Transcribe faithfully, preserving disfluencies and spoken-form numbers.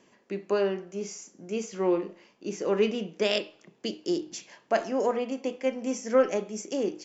people this this role is already that peak age but you already taken this role at this age